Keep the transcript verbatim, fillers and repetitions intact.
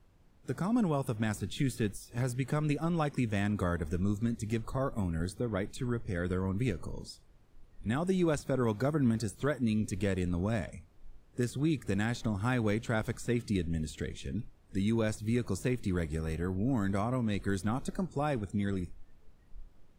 The Commonwealth of Massachusetts has become the unlikely vanguard of the movement to give car owners the right to repair their own vehicles. Now the U S federal government is threatening to get in the way. This week, the National Highway Traffic Safety Administration, the U S vehicle safety regulator, warned automakers not to comply with nearly